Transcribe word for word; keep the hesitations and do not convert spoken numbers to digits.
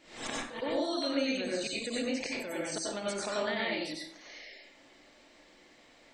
All the believers used to meet together in Solomon's colonnade.